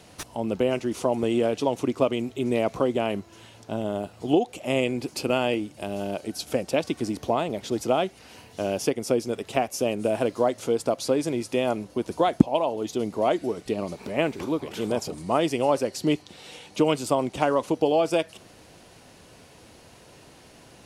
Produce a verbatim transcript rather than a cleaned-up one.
on the boundary from the uh, Geelong Footy Club in, in our pre-game uh, look. And today uh, it's fantastic because he's playing actually today. Uh, second season at the Cats and uh, had a great first up season. He's down with the great Pothole who's doing great work down on the boundary. Look at him, that's amazing. Isaac Smith joins us on K-Rock Football. Isaac,